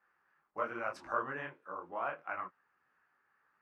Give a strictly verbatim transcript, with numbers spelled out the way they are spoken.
Whether that's permanent or what, I don't